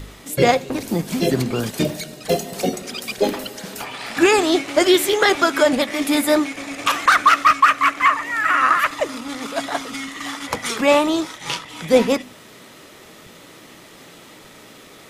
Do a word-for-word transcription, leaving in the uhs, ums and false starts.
Start hypnotism book. Granny, have you seen my book on hypnotism? Granny, the hip...